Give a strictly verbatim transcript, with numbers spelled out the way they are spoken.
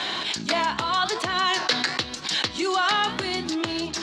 yeah, all the time. You are with me.